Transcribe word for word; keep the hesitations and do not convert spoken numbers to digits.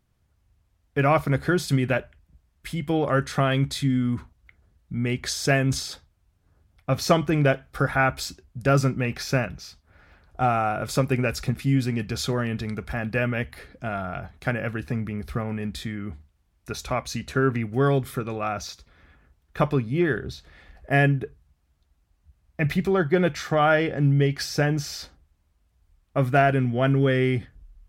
it often occurs to me that people are trying to make sense of something that perhaps doesn't make sense, uh, of something that's confusing and disorienting, the pandemic, uh, kind of everything being thrown into this topsy-turvy world for the last couple years. And and people are going to try and make sense of that in one way